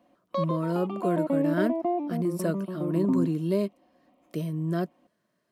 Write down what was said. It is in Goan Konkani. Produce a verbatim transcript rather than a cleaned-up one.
मळब गडगडान आनी जगलावणेन भरिल्लें तेन्ना